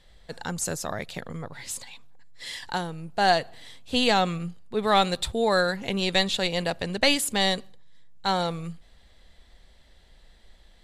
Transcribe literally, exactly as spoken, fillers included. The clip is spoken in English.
I'm so sorry, I can't remember his name. Um, but he, um, we were on the tour, and you eventually end up in the basement. Um,